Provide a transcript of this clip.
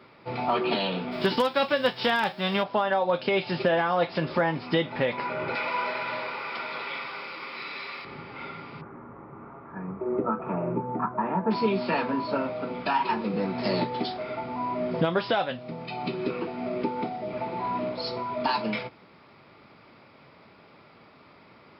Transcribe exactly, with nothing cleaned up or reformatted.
Okay. Just look up in the chat and you'll find out what cases that Alex and friends did pick. Okay. I haven't seen seven, so that hasn't been picked. Number seven. Seven.